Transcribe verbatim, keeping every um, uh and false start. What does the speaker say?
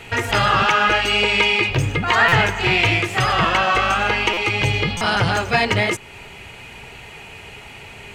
पावन